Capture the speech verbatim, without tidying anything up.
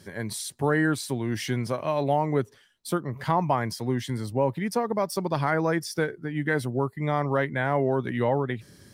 and sprayer solutions, uh, along with certain combine solutions as well. Can you talk about some of the highlights that, that you guys are working on right now, or that you already